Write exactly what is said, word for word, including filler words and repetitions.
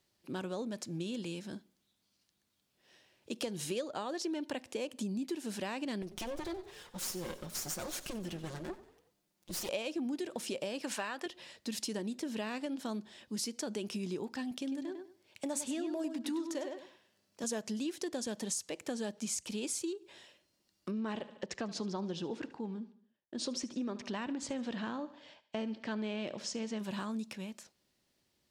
maar wel met meeleven. Ik ken veel ouders in mijn praktijk die niet durven vragen aan hun kinderen of ze, of ze zelf kinderen willen. Hè? Dus je eigen moeder of je eigen vader durft je dan niet te vragen van hoe zit dat, denken jullie ook aan kinderen? En dat is heel mooi bedoeld, hè? Dat is uit liefde, dat is uit respect, dat is uit discretie. Maar het kan soms anders overkomen. En soms zit iemand klaar met zijn verhaal en kan hij of zij zijn verhaal niet kwijt.